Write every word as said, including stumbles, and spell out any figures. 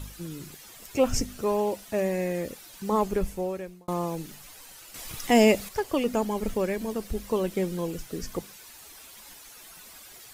κλασικό ε, μαύρο φόρεμα, ε, τα κολλητά μαύρα φορέματα που κολακεύουν όλες τις κοπές.